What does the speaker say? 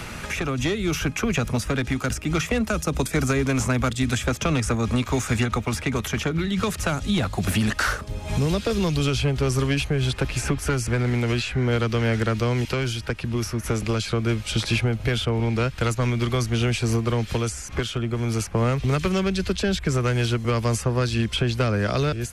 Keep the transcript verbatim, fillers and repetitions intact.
W Środzie już czuć atmosferę piłkarskiego święta, co potwierdza jeden z najbardziej doświadczonych zawodników wielkopolskiego trzecioligowca, Jakub Wilk. No na pewno duże święto zrobiliśmy, że taki sukces, wyeliminowaliśmy Radomiak Radom i to już taki był sukces dla Środy. Przeszliśmy pierwszą rundę, teraz mamy drugą, zmierzymy się z Odrą Opole z pierwszoligowym zespołem. Na pewno będzie to ciężkie zadanie, żeby awansować i przejść dalej, ale jest